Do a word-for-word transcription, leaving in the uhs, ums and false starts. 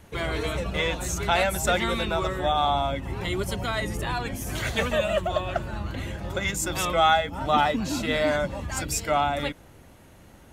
It's Kai Yamasaki with another vlog. Hey, what's up guys? It's Alex here with another vlog. Please subscribe, like, share, subscribe.